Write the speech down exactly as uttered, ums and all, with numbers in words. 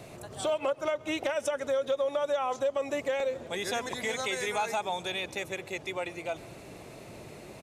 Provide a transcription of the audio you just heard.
ਸੋ ਮਤਲਬ ਕੀ ਕਹਿ ਸਕਦੇ ਹੋ ਜਦੋਂ ਉਹਨਾਂ ਦੇ ਆਪਦੇ ਬੰਦੇ ਕਹਿ ਰਹੇ ਭਾਈ ਸਾਹਿਬ ਕੇਜਰੀਵਾਲ ਸਾਹਿਬ ਆਉਂਦੇ ਨੇ ਇੱਥੇ ਫਿਰ ਖੇਤੀਬਾੜੀ ਦੀ ਗੱਲ